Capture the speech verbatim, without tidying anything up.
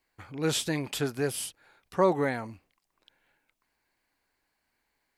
listening to this program.